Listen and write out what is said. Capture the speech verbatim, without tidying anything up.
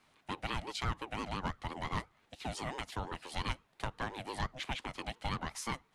Öbürlerinde çarpı bir ile baktığımda da iki yüz yirmi metre olmak üzere toplam yedi yüz altmış beş metre diklere baksa